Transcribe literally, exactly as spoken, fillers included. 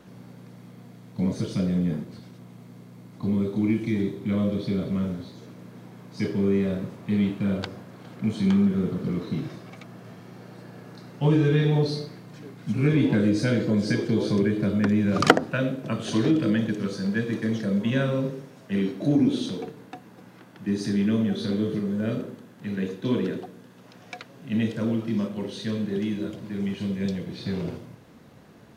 como hacer saneamiento, como descubrir que lavándose las manos se podían evitar un sinnúmero de patologías. Hoy debemos revitalizar el concepto sobre estas medidas tan absolutamente trascendentes que han cambiado el curso de ese binomio salud-enfermedad en la historia, en esta última porción de vida del millón de años que lleva